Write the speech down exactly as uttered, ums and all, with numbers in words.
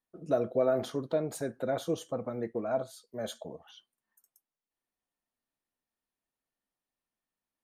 del qual en surten set traços perpendiculars més curts.